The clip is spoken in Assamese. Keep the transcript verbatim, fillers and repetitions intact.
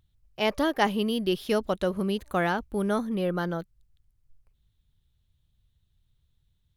এটা কাহিনী দেশীয় পটভূমিত কৰা পুনঃনিৰ্মাণত